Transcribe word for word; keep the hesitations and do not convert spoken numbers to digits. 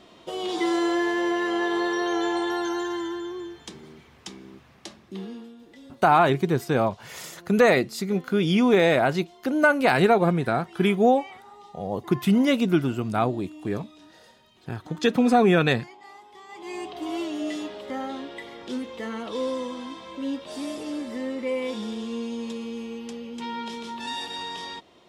이렇게 됐어요. 근데 지금 그 이후에 아직 끝난 게 아니라고 합니다. 그리고 어, 그 뒷얘기들도 좀 나오고 있고요. 자, 국제통상위원회